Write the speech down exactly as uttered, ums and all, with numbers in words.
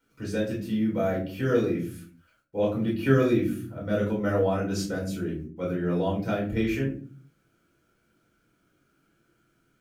presented to you by Curaleaf. Welcome to Curaleaf, a medical marijuana dispensary. Whether you're a longtime patient